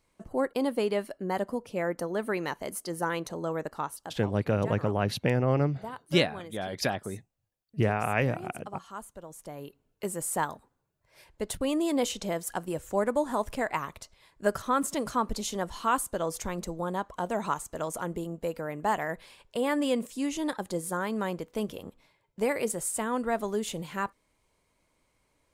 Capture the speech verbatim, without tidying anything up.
support innovative medical care delivery methods designed to lower the cost of health like a like a lifespan on them. That yeah, one is yeah, exactly. The yeah, I uh, of a hospital stay is a sell. Between the initiatives of the Affordable Health Care Act, the constant competition of hospitals trying to one-up other hospitals on being bigger and better, and the infusion of design-minded thinking, there is a sound revolution happening.